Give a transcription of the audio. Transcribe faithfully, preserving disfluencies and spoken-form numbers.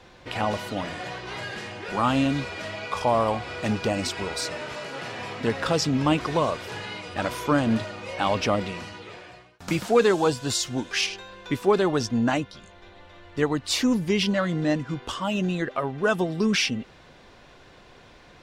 California. Ryan, Carl, and Dennis Wilson. Their cousin Mike Love, and a friend, Al Jardine. Before there was the swoosh, before there was Nike, there were two visionary men who pioneered a revolution